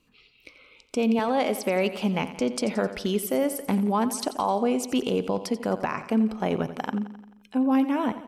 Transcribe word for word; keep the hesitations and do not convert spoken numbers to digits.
Daniela is very connected to her pieces and wants to always be able to go back and play with them. And why not?